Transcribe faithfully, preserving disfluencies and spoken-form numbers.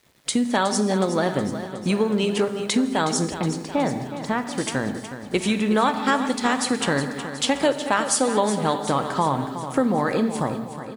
two thousand eleven, you will need your two thousand ten tax return. If you do not have the tax return, check out FAFSA loan help dot com for more info.